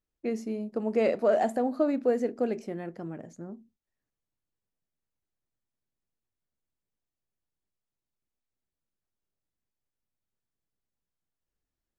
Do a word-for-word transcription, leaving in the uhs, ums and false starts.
Que sí, como que pu- hasta un hobby puede ser coleccionar cámaras, ¿no?